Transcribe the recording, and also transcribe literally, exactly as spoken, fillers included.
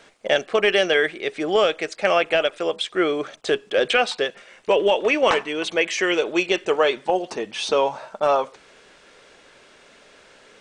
and put it in there. If you look, it's kind of like got a Phillips screw to adjust it. But what we want to do is make sure that we get the right voltage. So uh,